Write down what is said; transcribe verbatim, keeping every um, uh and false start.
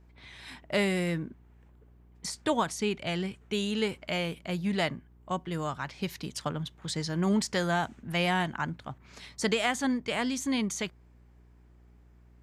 Øh, stort set alle dele af, af Jylland oplever ret heftige trolddomsprocesser. Nogle steder værre end andre. Så det er, sådan, det er lige sådan en sektor,